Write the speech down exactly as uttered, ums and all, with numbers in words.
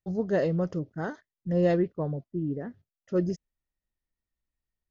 Ovuga emmotoka n'eyabika omupiira togi